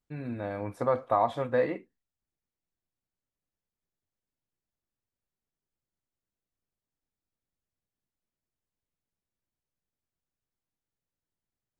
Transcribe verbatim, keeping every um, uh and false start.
مم، ونسيبها بتاع عشر دقايق.